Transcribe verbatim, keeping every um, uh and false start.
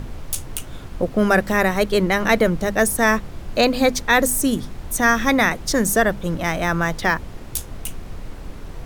Hukumar Kare Haƙƙin ɗan Adam ta ƙasa N H R C ta hana cin zarafin 'ya'ya mata.